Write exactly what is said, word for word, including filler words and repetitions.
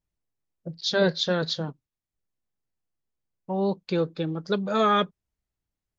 अच्छा अच्छा अच्छा। ओके ओके, मतलब अ, आप